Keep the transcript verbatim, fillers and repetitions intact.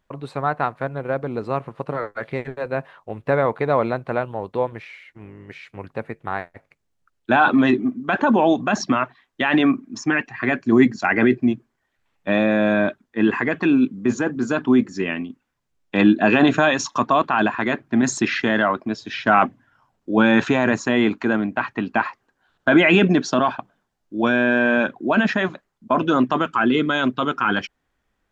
برضه سمعت عن فن الراب اللي ظهر في الفترة الأخيرة ده ومتابع وكده، ولا انت لا الموضوع مش مش ملتفت معاك؟ لا م- بتابعه بسمع. يعني سمعت حاجات لويجز عجبتني. آه الحاجات ال- بالذات بالذات ويجز يعني الأغاني فيها إسقاطات على حاجات تمس الشارع وتمس الشعب، وفيها رسائل كده من تحت لتحت، فبيعجبني بصراحة. و... وأنا شايف برضو ينطبق عليه ما ينطبق على